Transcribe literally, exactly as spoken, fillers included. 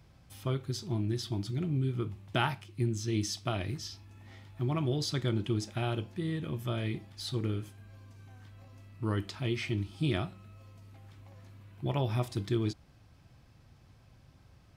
focus on this one. So I'm going to move it back in Z space. And what I'm also going to do is add a bit of a sort of rotation here. What I'll have to do is